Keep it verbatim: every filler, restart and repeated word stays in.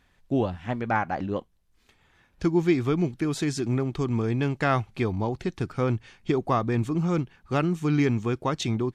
của hai mươi ba đại lượng. Thưa quý vị, với mục tiêu xây dựng nông thôn mới nâng cao, kiểu mẫu thiết thực hơn, hiệu quả bền vững hơn, gắn với liền với quá trình đô